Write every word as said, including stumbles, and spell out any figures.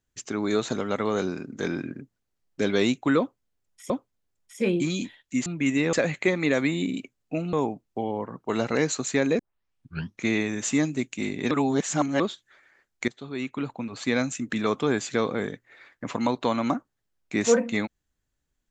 distribuidos a lo largo del, del, del vehículo, ¿no? Sí. Y hice un video, ¿sabes qué? Mira, vi uno por, por las redes sociales que decían de que eran progresos que estos vehículos conducieran sin piloto, es decir, eh, en forma autónoma, que es ¿Por, que un